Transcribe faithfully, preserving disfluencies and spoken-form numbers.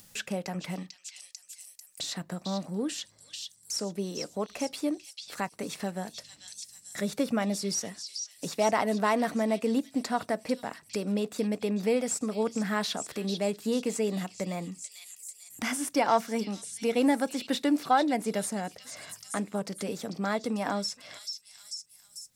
keltern können. Chaperon Rouge? So wie Rotkäppchen? Fragte ich verwirrt. Richtig, meine Süße. Ich werde einen Wein nach meiner geliebten Tochter Pippa, dem Mädchen mit dem wildesten roten Haarschopf, den die Welt je gesehen hat, benennen. Das ist ja aufregend. Verena wird sich bestimmt freuen, wenn sie das hört, antwortete ich und malte mir aus,